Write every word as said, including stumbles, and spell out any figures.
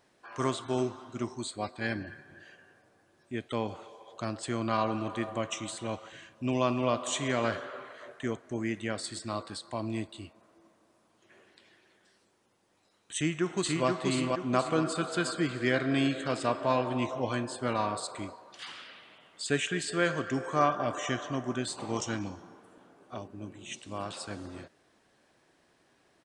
prosbou k Duchu Svatému. Je to v kancionálu modlitba číslo nula nula tři, ale ty odpovědi asi znáte z paměti. Přijď, Duchu Svatý, naplň srdce svých věrných a zapál v nich oheň své lásky. Sešli svého ducha a všechno bude stvořeno a obnovíš tvář země.